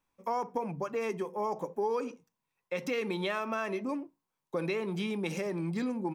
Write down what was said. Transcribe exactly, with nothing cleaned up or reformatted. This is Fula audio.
o pom boɗejo o ko ɓooyi ete mi nyamani ɗum ko nden ndimi hen ngilngu